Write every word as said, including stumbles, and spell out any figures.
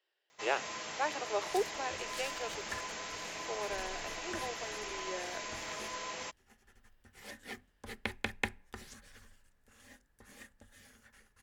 Ja. Wij gaan nog wel goed, maar ik denk dat het voor uh, een heleboel van jullie... Uh...